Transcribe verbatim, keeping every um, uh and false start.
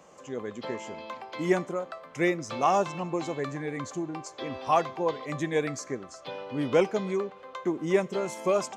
Ministry of Education. eYantra trains large numbers of engineering students in hardcore engineering skills. We welcome you to eYantra's first